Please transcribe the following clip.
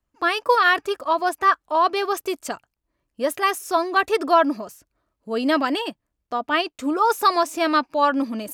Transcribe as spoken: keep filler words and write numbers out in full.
तपाईँको आर्थिक अवस्था अव्यवस्थित छ! यसलाई सङ्गठित गर्नुहोस् होइन भने तपाईँ ठुलो समस्यामा पर्नुहुनेछ।